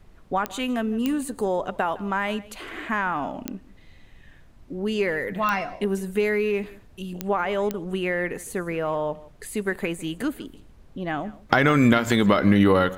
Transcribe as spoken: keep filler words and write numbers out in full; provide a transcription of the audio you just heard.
Watching a musical about my town. Weird. Wild. It was very wild, weird, surreal, super crazy, goofy, you know? I know nothing about New York.